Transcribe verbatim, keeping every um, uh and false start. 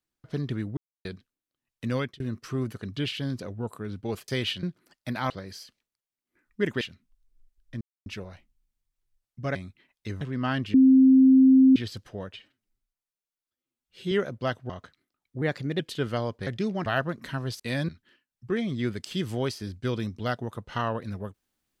weapon to be wielded in order to improve the conditions of workers both station and out of place. Reintegration. Enjoy. But I remind you of your support. Here at Black Rock, we are committed to developing I do want vibrant conversation in bringing you the key voices building Black worker power in the workplace.